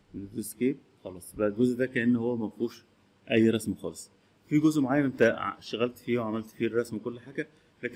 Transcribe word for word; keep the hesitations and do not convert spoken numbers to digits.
اسكيب خلاص بقى الجزء ده كأنه هو ما فيهوش اي رسم خالص. في جزء معين انت اشتغلت فيه وعملت فيه الرسم وكل حاجه،